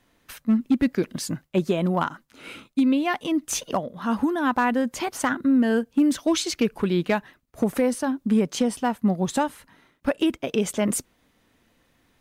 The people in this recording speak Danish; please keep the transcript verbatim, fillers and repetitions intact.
i begyndelsen af januar. I mere end ti år har hun arbejdet tæt sammen med hendes russiske kollega, professor Vyacheslav Morozov, på et af Estlands